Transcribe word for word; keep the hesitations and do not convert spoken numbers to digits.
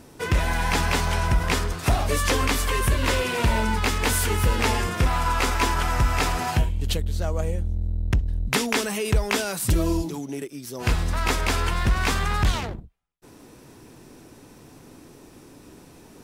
You check this out right here. Dude wanna hate on us, dude. Dude need to ease on.